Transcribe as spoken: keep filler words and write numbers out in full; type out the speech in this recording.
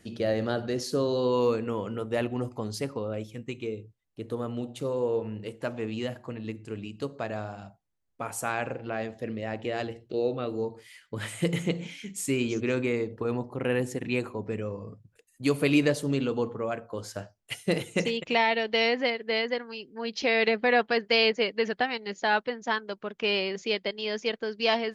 y que además de eso no, nos dé algunos consejos. Hay gente que, que toma mucho mm, estas bebidas con electrolitos para pasar la enfermedad que da al estómago. Sí, yo creo que podemos correr ese riesgo, pero yo feliz de asumirlo por probar cosas. Sí, claro, debe ser, debe ser muy, muy chévere, pero pues de ese, de eso también estaba pensando, porque sí he tenido ciertos viajes